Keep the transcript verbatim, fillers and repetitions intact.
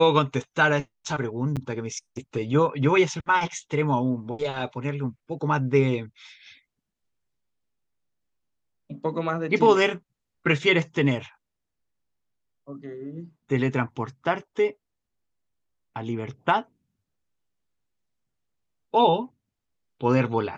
contestar a esa pregunta que me hiciste. Yo, yo voy a ser más extremo aún, voy a ponerle un poco más de... Un poco más de... ¿Qué chile. Poder prefieres tener? Ok. ¿Teletransportarte a libertad o poder volar?